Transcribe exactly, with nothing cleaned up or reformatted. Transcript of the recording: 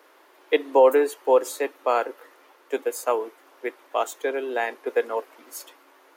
It borders Porset Park to the south, with pastoral land to the northeast.